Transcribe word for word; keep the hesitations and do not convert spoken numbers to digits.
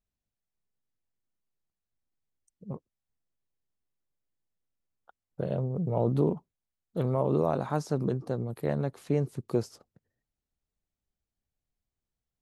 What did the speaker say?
فاهم الموضوع؟ الموضوع على حسب انت مكانك فين في القصة.